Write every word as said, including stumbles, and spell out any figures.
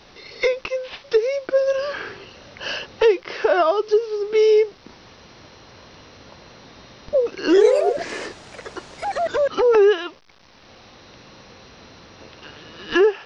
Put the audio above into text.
It can stay better. It could all just be...